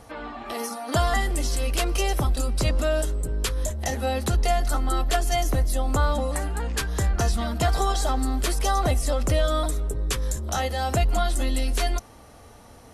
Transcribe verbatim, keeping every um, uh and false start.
Elles ont la haine, mais chez Game kiff un tout petit peu. Elles veulent tout être à ma place et se mettre sur ma route. H vingt-quatre au charbon, plus qu'un mec sur le terrain. Ride avec moi, je mets les